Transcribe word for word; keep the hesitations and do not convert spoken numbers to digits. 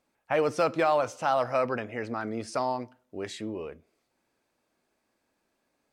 Hey, what's up, y'all? It's Tyler Hubbard, and here's my new song, Wish You Would.